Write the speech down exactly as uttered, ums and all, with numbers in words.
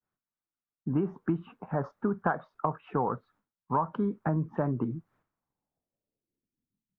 This beach has two types of shores: rocky and sandy.